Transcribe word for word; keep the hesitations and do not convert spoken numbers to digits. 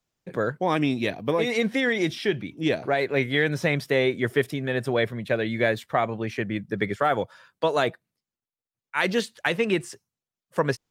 Well, I mean, yeah, but like in, in theory, it should be. Yeah. Right. Like you're in the same state. You're fifteen minutes away from each other. You guys probably should be the biggest rival. But like, I just I think it's from a